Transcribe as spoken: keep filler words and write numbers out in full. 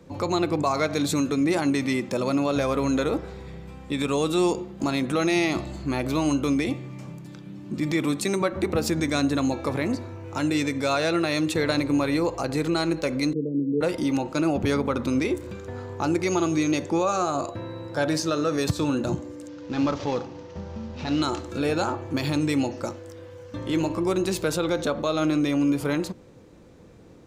మొక్క మనకు బాగా తెలిసి ఉంటుంది అండ్ ఇది తెలవని వాళ్ళు ఎవరు ఉండరు. ఇది రోజు మన ఇంట్లోనే మ్యాక్సిమం ఉంటుంది. ఇది రుచిని బట్టి ప్రసిద్ధిగాంచిన మొక్క ఫ్రెండ్స్. అండ్ ఇది గాయాలు నయం చేయడానికి మరియు అజీర్ణాన్ని తగ్గించడానికి కూడా ఈ మొక్కనే ఉపయోగపడుతుంది. అందుకే మనం దీన్ని ఎక్కువ కర్రీస్లలో వేస్తూ ఉంటాం. నెంబర్ ఫోర్, హెన్నా లేదా మెహందీ మొక్క. ఈ మొక్క గురించి స్పెషల్గా చెప్పాలనేది ఏముంది ఫ్రెండ్స్,